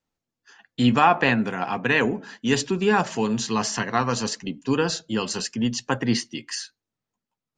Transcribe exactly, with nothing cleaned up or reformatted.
Hi va aprendre hebreu i estudià a fons les sagrades escriptures i els escrits patrístics.